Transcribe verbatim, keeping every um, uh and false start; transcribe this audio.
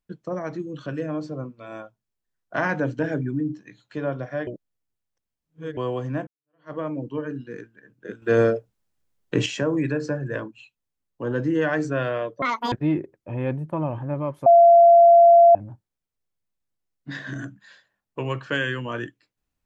الطلعة دي ونخليها مثلا آه، قاعدة في دهب يومين كده ولا حاجة. و- وهناك بصراحة بقى موضوع ال- ال- ال- الشوي ده سهل أوي، ولا دي عايزة طبعا. دي هي دي طالعة لوحدها بقى بصراحة. هو كفاية يوم عليك.